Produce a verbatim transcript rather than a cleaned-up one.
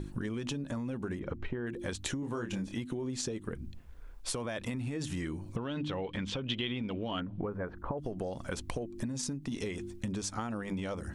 religion and liberty appeared as two virgins equally sacred, so that in his view, Lorenzo, in subjugating the one, was as culpable as Pope Innocent the Eighth in dishonoring the other.